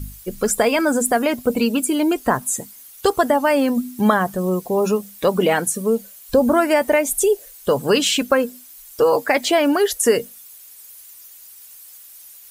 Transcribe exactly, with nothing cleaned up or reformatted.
и постоянно заставляют потребителя метаться, то подавая им матовую кожу, то глянцевую, то брови отрасти, то выщипай, то качай мышцы.